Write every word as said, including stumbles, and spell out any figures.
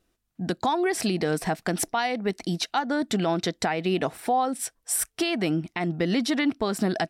The Congress leaders have conspired with each other to launch a tirade of false, scathing, and belligerent personal attacks